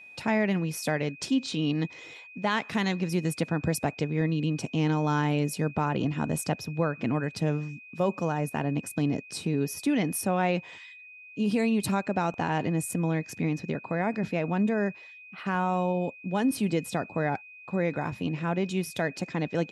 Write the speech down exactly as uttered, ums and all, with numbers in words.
tired and we started teaching, that kind of gives you this different perspective. You're needing to analyze your body and how the steps work in order to vocalize that and explain it to students. So I, hearing you talk about that in a similar experience with your choreography, I wonder how, once you did start choreo- choreographing, how did you start to kind of like,